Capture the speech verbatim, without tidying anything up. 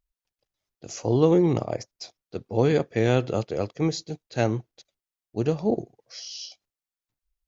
The following night the boy appeared at the alchemist's tent with a horse.